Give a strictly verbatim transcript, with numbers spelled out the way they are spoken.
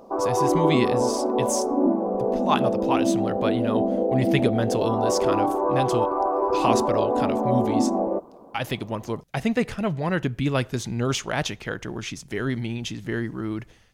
This, this movie is, it's, the plot, not the plot is similar, but, you know, when you think of mental illness, kind of, mental hospital kind of movies, I think of One Flew Over. I think they kind of want her to be like this Nurse Ratched character where she's very mean, she's very rude,